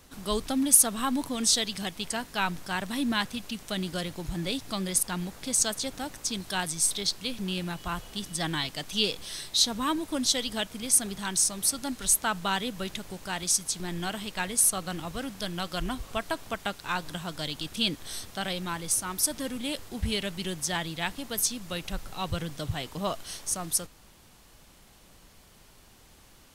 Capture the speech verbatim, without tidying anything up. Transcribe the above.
गौतमले सभामुख अनुसारी घरतीका काम कारबाहीमाथि टिप्पणी गरेको भन्दै कांग्रेसका मुख्य सचेतक चिनकाजी श्रेष्ठले नियमापाती जनाएका थिए। सभामुख अनुसारी घरतीले संविधान संशोधन प्रस्तावबारे बैठकको कार्यसूचीमा नरहेकाले सदन अवरुद्ध नगर्न पटक पटक आग्रह गरेकी थिइन्, तर एमाले सांसदहरूले उभिएर विरोध जारी राखेपछि बैठक अवरुद्ध भएको हो। संसद